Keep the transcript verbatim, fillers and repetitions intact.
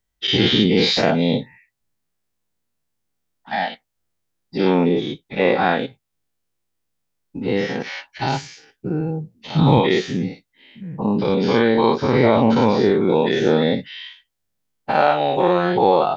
経費でしたね。はい。上位 エーアイ。で、さす、そうですね。本当にそれを、それが本当に重要ですよね。あの、この子は、